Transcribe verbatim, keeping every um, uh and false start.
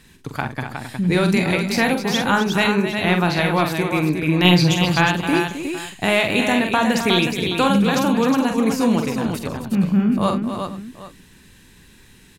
του χάρκα. Διότι ε, ξέρω πως αν δεν έβαζα εγώ αυτή την πινέζα στο χάρτη, ε, ήταν πάντα στη λύθη. Τώρα τουλάχιστον μπορούμε να τα θυμηθούμε ότι ήταν αυτό.